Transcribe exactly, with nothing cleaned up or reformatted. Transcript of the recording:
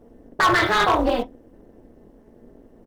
ประมาณห้าโมงเย็น